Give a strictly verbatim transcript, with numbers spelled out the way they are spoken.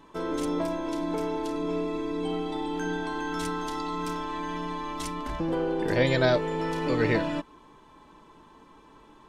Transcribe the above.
You're hanging out over here.